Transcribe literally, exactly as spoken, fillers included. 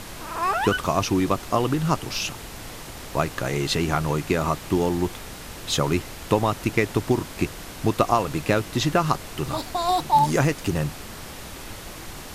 jotka asuivat Albin hatussa. Vaikka ei se ihan oikea hattu ollut, se oli tomaattikeittopurkki, mutta Albi käytti sitä hattuna. Ja hetkinen,